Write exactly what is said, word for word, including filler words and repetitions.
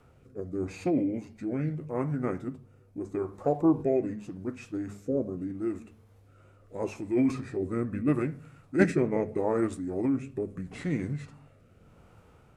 and their souls joined and united with their proper bodies in which they formerly lived. As for those who shall then be living, they shall not die as the others, but be changed,